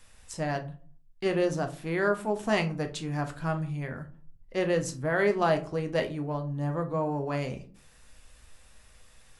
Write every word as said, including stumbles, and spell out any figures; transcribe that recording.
said, "It is a fearful thing that you have come here. It is very likely that you will never go away."